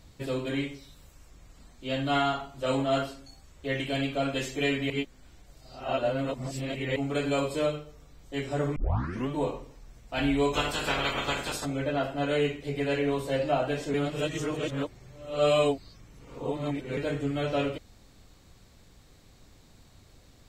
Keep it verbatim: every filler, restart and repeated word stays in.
चौधरी यांना जाऊन आज या ठिकाणी काल दशक्रिया उमरजगावचं एक हरवृत्व आणि युवकांचा चांगल्या प्रकारचा संघटन असणारं एक ठेकेदारी व्यवसायातला आदर्श जुन्नर तालुक्यात